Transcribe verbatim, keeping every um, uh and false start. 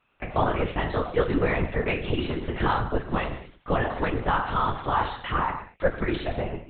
Quality essentials you'll be wearing for vacation to come with Quince. Go to quince dot com slash pack for free shipping.